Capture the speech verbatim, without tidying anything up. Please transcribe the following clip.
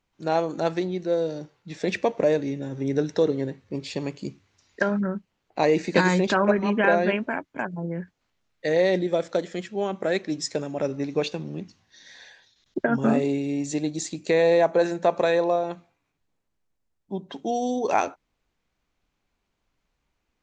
Na, na avenida, de frente pra praia ali, na Avenida Litorânea, né? Que a gente chama aqui. Aham. Aí fica de Ah, frente então pra ele uma já praia. vem pra praia. É, ele vai ficar de frente pra uma praia, que ele disse que a namorada dele gosta muito. Aham. Mas ele disse que quer apresentar pra ela o, tu- o, a